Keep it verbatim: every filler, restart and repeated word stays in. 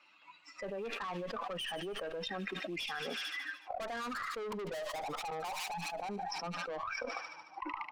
صدای فریاد خوشحالی داداشم تو گوشمه. خودم هم خیلی بهترم، انقدر سنگرم دستم سرخ شد.